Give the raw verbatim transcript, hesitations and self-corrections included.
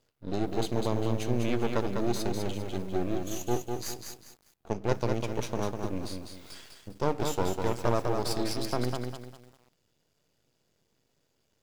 ler aproximadamente um livro a cada duas semanas de empreendedorismo. Sou completamente apaixonado por isso. Então, pessoal, eu quero falar para vocês justamente